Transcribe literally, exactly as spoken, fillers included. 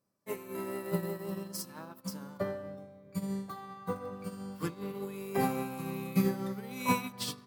is half done. When we reach